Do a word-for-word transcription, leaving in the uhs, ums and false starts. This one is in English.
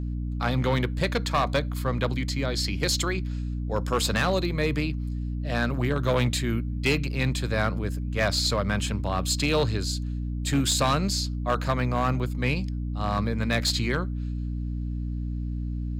I am going to pick a topic from W T I C history, or personality maybe, and we are going to dig into that with guests. So I mentioned Bob Steele. His two sons are coming on with me um, in the next year.